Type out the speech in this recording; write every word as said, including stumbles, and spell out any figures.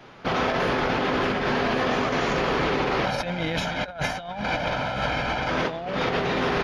semi-eixo de tração